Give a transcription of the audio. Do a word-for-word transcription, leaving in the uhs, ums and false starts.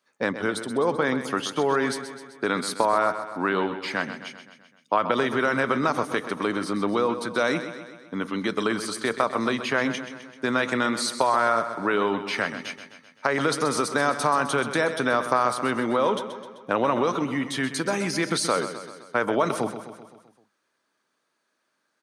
and personal well-being through stories that inspire real change. I believe we don't have enough effective leaders in the world today, and if we can get the leaders to step up and lead change, then they can inspire real change. Hey listeners, it's now time to adapt in our fast-moving world, and I want to welcome you to today's episode. I have a wonderful